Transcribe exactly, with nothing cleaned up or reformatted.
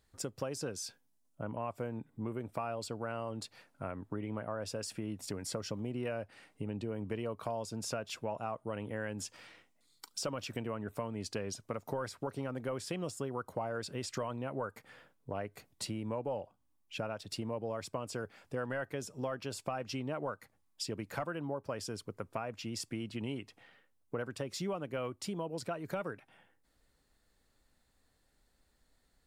of places. I'm often moving files around, um, reading my R S S feeds, doing social media, even doing video calls and such while out running errands. So much you can do on your phone these days. But of course, working on the go seamlessly requires a strong network like T-Mobile. Shout out to T-Mobile, our sponsor. They're America's largest five G network, so you'll be covered in more places with the five G speed you need. Whatever takes you on the go, T-Mobile's got you covered.